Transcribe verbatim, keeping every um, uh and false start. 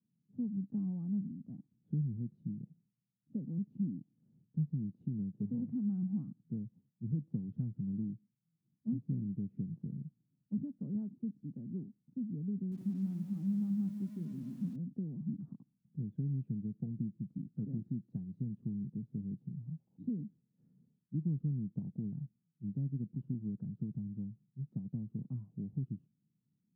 做不到啊，那怎么办？所以你会气馁？对，我会气馁。但是你气馁之后，我就是看漫画。对，你会走向什么路？这是你的选择。我就走要自己的路，自己的路就是看漫画，因为漫画世界里可能对我很好。对，所以你选择封闭自己，而不是展现出你的社会情怀。是。如果说你倒过来，你在这个不舒服的感受当中，你找到说啊，我或许